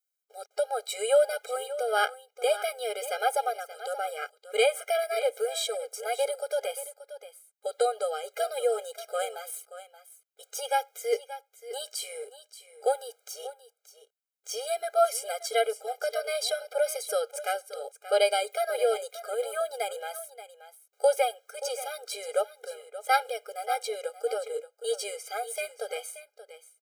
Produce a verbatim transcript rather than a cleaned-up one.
最も重要なポイントは、データによるさまざまな言葉やフレーズからなる文章をつなげることです。ほとんどは以下のように聞こえます。いちがつにじゅうごにち、ジーエム ボイスナチュラルコンカトネーションプロセスを使うと、これが以下のように聞こえるようになります。ごぜんくじさんじゅうろっぷん、さんびゃくななじゅうろくドルにじゅうさんセントです。